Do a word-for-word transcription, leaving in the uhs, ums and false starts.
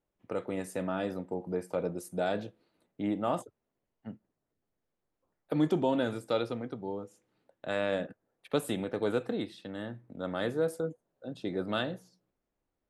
para conhecer mais um pouco da história da cidade. E, nossa, é muito bom, né? As histórias são muito boas. É, tipo assim, muita coisa triste, né? Ainda mais essas antigas, mas.